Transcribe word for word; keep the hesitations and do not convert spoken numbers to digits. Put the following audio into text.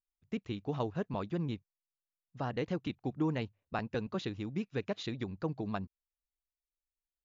tiếp thị của hầu hết mọi doanh nghiệp. Và để theo kịp cuộc đua này, bạn cần có sự hiểu biết về cách sử dụng công cụ mạnh.